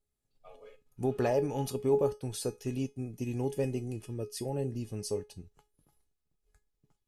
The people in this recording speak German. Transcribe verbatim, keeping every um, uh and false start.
Wo bleiben unsere Beobachtungssatelliten, die die notwendigen Informationen liefern sollten?